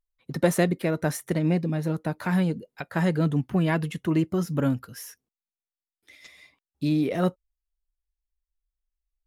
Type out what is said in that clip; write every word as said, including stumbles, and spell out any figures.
E tu percebe que ela tá se tremendo, mas ela tá carre a carregando um punhado de tulipas brancas. E ela